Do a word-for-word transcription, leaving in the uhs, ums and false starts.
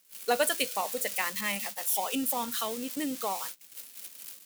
เราก็จะติดต่อผู้จัดการให้ค่ะแต่ขออินฟอร์มเขานิดนึงก่อน